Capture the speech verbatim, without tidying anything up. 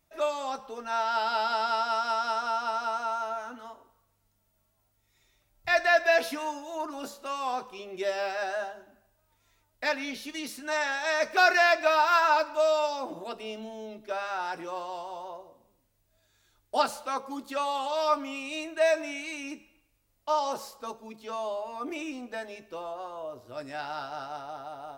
Katonán, edebe súroztak ingen, el is visznek a regádba hadi munkárja. Azt a kutya mindenit, azt a kutya mindenit az anyám.